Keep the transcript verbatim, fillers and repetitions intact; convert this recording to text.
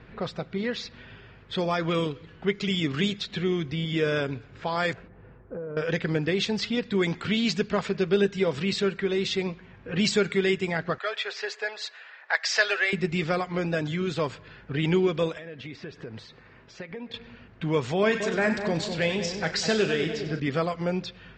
Costa Pierce. So I will quickly read through the um, five uh, recommendations here to increase the profitability of recirculating, recirculating aquaculture systems, accelerate the development and use of renewable energy systems. Second, to avoid land constraints, accelerate the development